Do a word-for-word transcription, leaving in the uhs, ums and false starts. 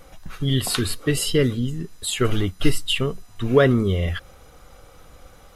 Il se spécialise sur les questions douanières.